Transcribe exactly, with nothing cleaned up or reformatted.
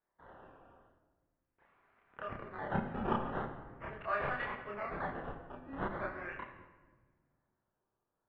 mit äußerlich unauffällig.